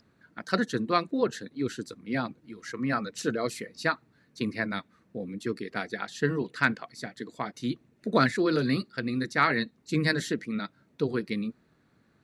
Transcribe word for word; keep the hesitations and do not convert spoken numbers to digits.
啊，它的诊断过程又是怎么样的？有什么样的治疗选项？今天呢，我们就给大家深入探讨一下这个话题。不管是为了您和您的家人，今天的视频呢，都会给您